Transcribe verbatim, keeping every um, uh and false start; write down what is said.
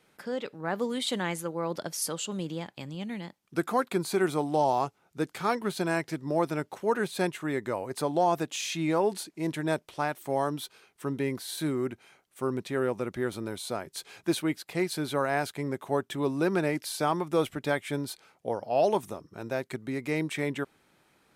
could revolutionize the world of social media and the internet. The court considers a law that Congress enacted more than a quarter century ago. It's a law that shields internet platforms from being sued for material that appears on their sites. This week's cases are asking the court to eliminate some of those protections or all of them, and that could be a game changer.